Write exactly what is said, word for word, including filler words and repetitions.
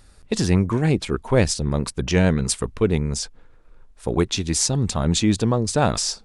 It is in great request amongst the Germans for puddings, for which it is sometimes used amongst us.